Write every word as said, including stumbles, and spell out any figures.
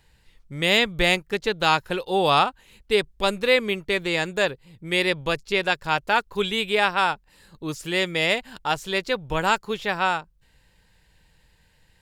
में बैंक च दाखल होआ ते पंदरें मिंटें दे अंदर मेरे बच्चे दा खाता खु'ल्ली गेआ हा। उसलै में असलै च बड़ा खुश हा।